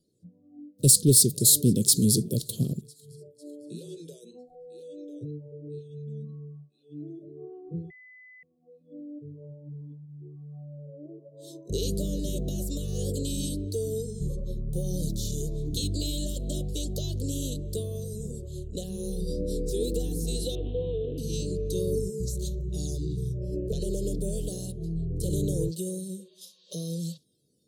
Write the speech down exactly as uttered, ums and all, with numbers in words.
Exclusive to spinx music dot com. We connect as magneto, but you keep me locked up incognito. Now, three glasses of mojitos. I'm running on a bird lap, telling on you. Oh.